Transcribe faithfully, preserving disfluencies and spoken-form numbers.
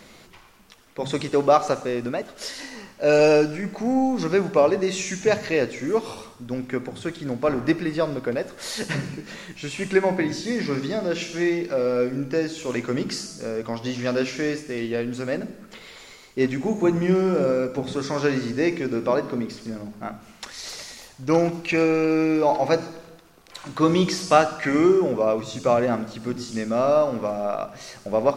Pour ceux qui étaient au bar, ça fait deux mètres. Euh, du coup, je vais vous parler des super créatures. Donc, pour ceux qui n'ont pas le déplaisir de me connaître, je suis Clément Pellissier. Je viens d'achever euh, une thèse sur les comics. Euh, quand je dis je viens d'achever, c'était il y a une semaine. Et du coup, quoi de mieux euh, pour se changer les idées que de parler de comics, finalement, hein. Donc, euh, en, en fait, comics, pas que. On va aussi parler un petit peu de cinéma. On va, on va voir